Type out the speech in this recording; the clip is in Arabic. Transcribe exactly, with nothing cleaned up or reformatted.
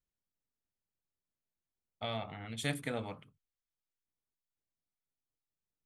اه انا شايف كده برضو.